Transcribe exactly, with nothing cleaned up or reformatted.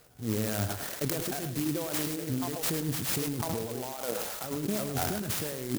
Yeah, I guess it could be though. I mean, Nixon, Clinton, a lot of. I was, yeah. I was gonna say